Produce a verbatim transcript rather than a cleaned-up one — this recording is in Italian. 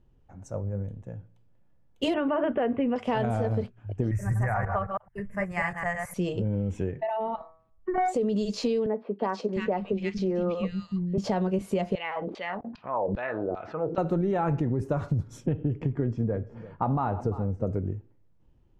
ovviamente. Io non vado tanto in vacanza Ah, perché ti sono stata un vistiziaia. po' più impegnata, sì. Mm, sì. Però se mi dici una città che mi Città che piace mi di piace di più, più. diciamo che sia Firenze. Oh, bella. Sono stato lì anche quest'anno, sì, che coincidenza. A marzo sono stato lì.